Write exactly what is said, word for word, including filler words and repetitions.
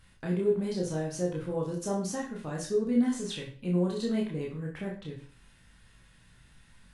I do admit, as I have said before, that some sacrifice will be necessary in order to make labor attractive.